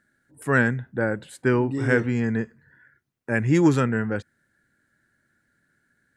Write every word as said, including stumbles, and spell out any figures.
friend that's still yeah. heavy in it, and he was under investigation.